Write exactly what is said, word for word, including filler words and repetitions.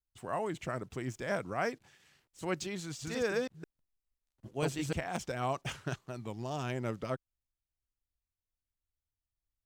We're always trying to please Dad, right? So what Jesus did was he cast out the line of Doctor